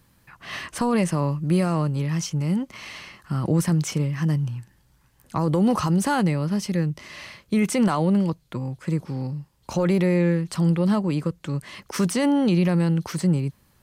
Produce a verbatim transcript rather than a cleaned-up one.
서울에서 미화원 일 하시는 오삼칠 하나님. 아, 너무 감사하네요. 사실은 일찍 나오는 것도, 그리고 거리를 정돈하고 이것도 굳은 일이라면 굳은 일이